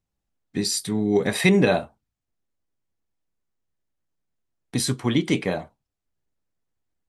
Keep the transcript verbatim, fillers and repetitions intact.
Bist du Erfinder? Bist du Politiker?